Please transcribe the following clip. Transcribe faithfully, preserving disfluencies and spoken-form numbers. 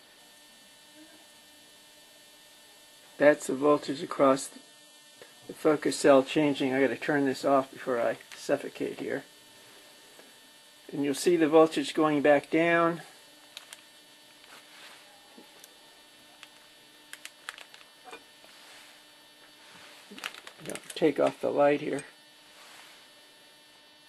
That's the voltage across the focus cell changing. I got to turn this off before I suffocate here. And you'll see the voltage going back down. Take off the light here.